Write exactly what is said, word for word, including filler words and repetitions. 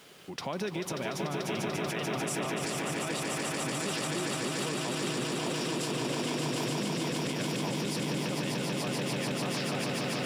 Gut, heute geht es aber erstmal gegen den Weltmeister aus Frankreich. Dieses Spiel